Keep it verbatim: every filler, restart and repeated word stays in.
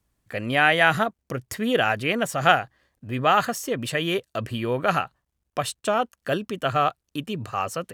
कन्यायाः पृथ्वीराजेन सह विवाहस्य विषये अभियोगः पश्चात् कल्पितः इति भासते।